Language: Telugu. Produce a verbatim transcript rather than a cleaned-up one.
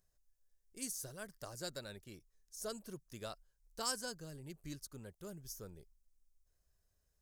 ఈ సలాడ్ తాజాదనానికి, సంతృప్తిగా, తాజా గాలిని పీల్చుకున్నట్టు అనిపిస్తోంది.